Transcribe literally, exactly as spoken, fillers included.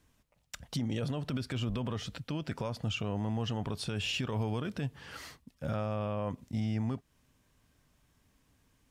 Тім, я знов тобі скажу, добре, що ти тут, і класно, що ми можемо про це щиро говорити. І ми